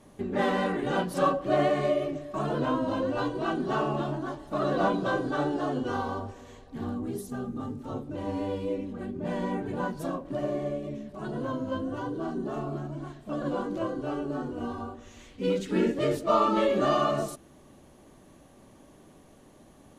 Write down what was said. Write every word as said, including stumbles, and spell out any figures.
In Maryland so play, fa la la la la la, fa la la la la la. Now is the month of May, when merry lads all play, fa la la la la la, fa la la la la la. Each with his bonny lass.